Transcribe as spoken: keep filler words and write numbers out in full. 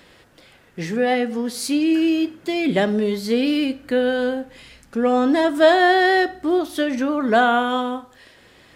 Je vais vous citer la musique que l'on avait pour ce jour-là.